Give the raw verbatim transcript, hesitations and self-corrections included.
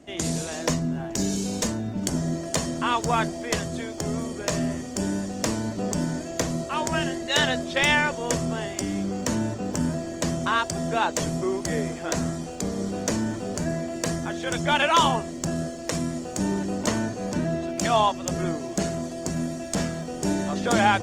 Last night, I wasn't feeling too groovy. I went and done a terrible thing. I forgot to boogie, huh? I should have got it on. It's a cure for the blues. I'll show you how